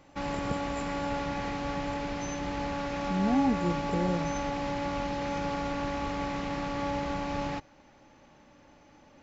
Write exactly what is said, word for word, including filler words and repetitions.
ноги до